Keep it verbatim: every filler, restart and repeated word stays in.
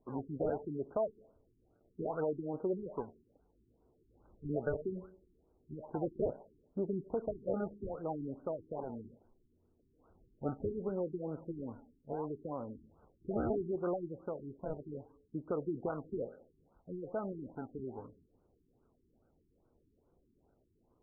or you can buy it from the cup. You want to go down to the bathroom. In the bathroom, to the cup. You can pick up any short line and start selling it. When people bring it down to you all the time, sometimes with the laser shot, you have to, you've got to be done to it. And you've done it from people.